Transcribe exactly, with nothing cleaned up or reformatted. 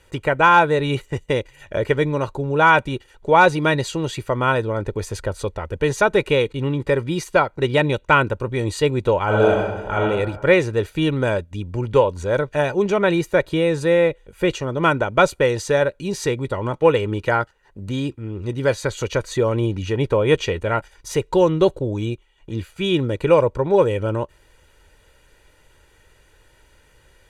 cadaveri che vengono accumulati, quasi mai nessuno si fa male durante queste scazzottate. Pensate che in un'intervista degli anni ottanta, proprio in seguito al, alle riprese del film di Bulldozer, eh, un giornalista chiese, fece una domanda a Bud Spencer in seguito a una polemica di mh, diverse associazioni di genitori, eccetera, secondo cui il film che loro promuovevano